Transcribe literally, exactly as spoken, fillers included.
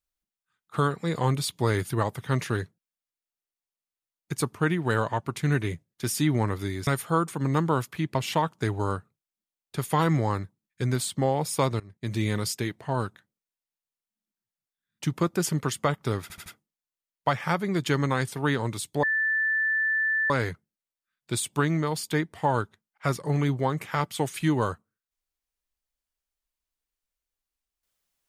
currently on display throughout the country. It's a pretty rare opportunity to see one of these. I've heard from a number of people how shocked they were to find one in this small southern Indiana state park. To put this in perspective, by having the Gemini three on display, the Spring Mill State Park has only one capsule fewer